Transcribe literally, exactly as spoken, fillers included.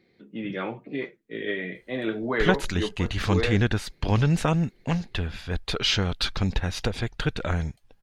Plötzlich geht die Fontäne des Brunnens an und der Wet-Shirt-Contest-Effekt tritt ein.